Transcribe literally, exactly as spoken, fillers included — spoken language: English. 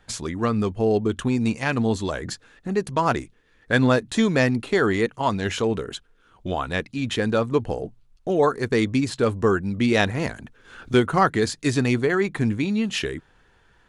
Run the pole between the animal's legs and its body, and let two men carry it on their shoulders, one at each end of the pole, or if a beast of burden be at hand, the carcass is in a very convenient shape.